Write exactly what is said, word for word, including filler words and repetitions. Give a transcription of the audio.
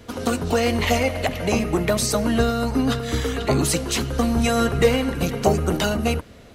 Tôi quên hết gạt đi buồn đau sâu lưng. Điều gì trước tôi nhớ đến ngày tôi còn thơ ngây.